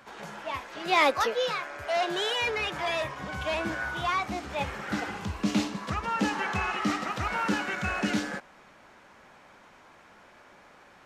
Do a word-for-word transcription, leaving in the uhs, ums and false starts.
Piace. Piace. E lì è una grenziata.